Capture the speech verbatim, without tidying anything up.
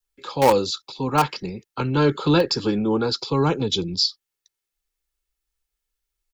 cause chloracne are now collectively known as chloracnegens.